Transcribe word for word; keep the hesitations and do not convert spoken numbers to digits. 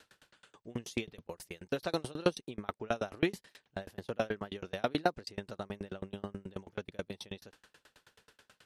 un siete por ciento. Está con nosotros Inmaculada Ruiz, la defensora del Mayor de Ávila, presidenta también de la Unión Democrática de Pensionistas.